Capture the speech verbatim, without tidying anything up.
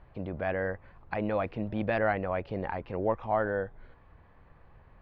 I can do better. I know I can be better. I know I can I can work harder.